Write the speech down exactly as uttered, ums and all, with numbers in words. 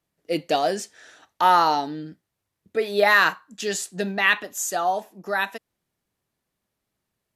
it does. Um, but yeah, just the map itself, graphic.